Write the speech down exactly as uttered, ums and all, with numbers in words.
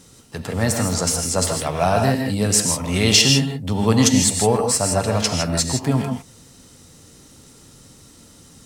prvenstveno zasluga vlade, jer smo riješili dugogodišnji spor sa Zagrebačkom nadbiskupijom